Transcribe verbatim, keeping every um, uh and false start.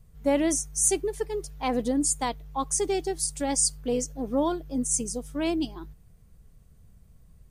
There is significant evidence that oxidative stress plays a role in schizophrenia.